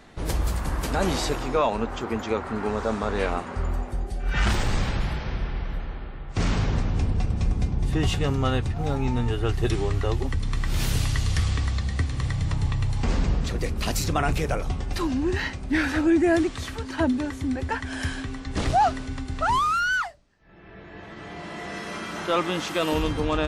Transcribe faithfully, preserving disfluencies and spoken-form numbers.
난 이 새끼가 어느 쪽인지가 궁금하단 말이야. 세 시간 만에 평양에 있는 여자를 데리고 온다고? 절대 다치지만 않게 해달라. 동문은 여성을 대하는 기본도 안 배웠습니까? 어? 아! 짧은 시간 오는 동안에